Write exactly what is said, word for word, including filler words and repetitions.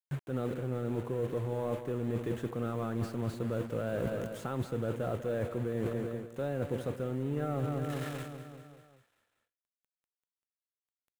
ten adrenalin okolo toho a ty limity překonávání sama sebe, to je sám sebe, a to je jakoby, to je nepopsatelný a